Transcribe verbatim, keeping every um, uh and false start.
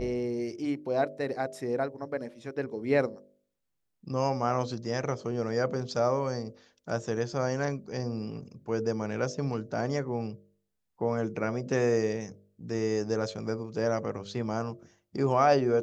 eh, y pueda acceder a algunos beneficios del gobierno. No, mano, si tienes razón, yo no había pensado en hacer esa vaina en, en, pues de manera simultánea con, con el trámite de, de, de la acción de tutela, pero sí, mano. Hijo, ay, yo